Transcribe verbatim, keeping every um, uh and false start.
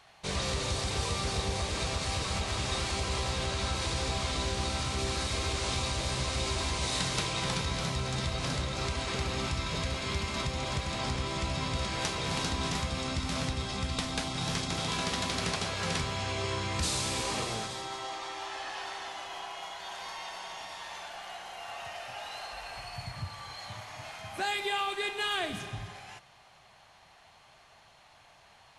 Thank y'all, good night.